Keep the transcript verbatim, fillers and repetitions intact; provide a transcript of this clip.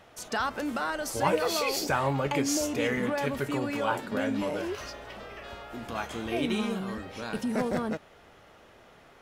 Stopping by to say Why does she sound like a stereotypical black grandmother? Black lady? Or black? If you hold on.